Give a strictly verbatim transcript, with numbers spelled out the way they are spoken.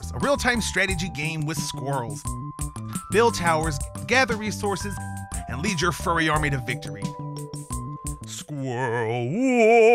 a real-time strategy game with squirrels. Build towers, gather resources, and lead your furry army to victory. Squirrel War!